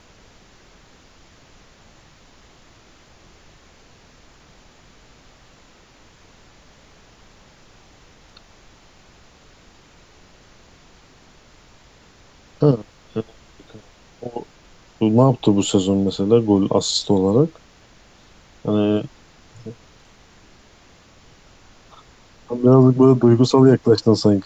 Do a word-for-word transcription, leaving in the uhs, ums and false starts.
Ha, evet. O, o ne yaptı bu sezon mesela gol asist olarak? Hani birazcık böyle duygusal yaklaştın sanki.